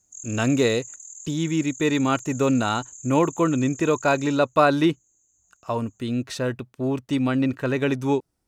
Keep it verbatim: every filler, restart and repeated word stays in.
ನಂಗೆ TV repair ಮಾಡ್ತಿದ್ದೋನ್ನ ನೋಡ್ಕೊಂಡ್ ನಿಂತಿರೋಕ್ಕಾಗ್ಲಿಲ್ಲಪ್ಪ ಅಲ್ಲಿ. ಅವ್ನ್ ಪಿಂಕ್ ಷರ್ಟ್ ಪೂರ್ತಿ ಮಣ್ಣಿನ್ ಕಲೆಗಳಿದ್ವು.